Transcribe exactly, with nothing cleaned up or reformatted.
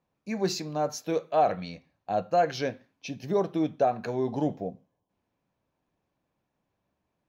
и восемнадцатую армии, а также четвёртую танковую группу.